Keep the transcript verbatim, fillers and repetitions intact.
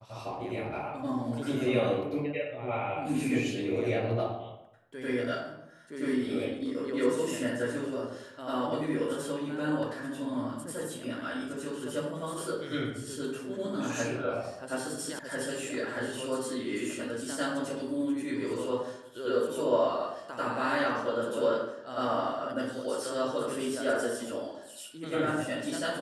好一点吧。毕竟这样中间的话确实有点冷。对的，就你有有时候选择就是说，呃，我旅游的时候一般我看中了这几点嘛，一个就是交通方式，嗯，是徒步呢，还是是的。还是自己开车去，还是说自己选择第三方交通工具，比如说呃坐大巴呀，或者坐呃那个火车或者飞机啊这几种，一般选第三种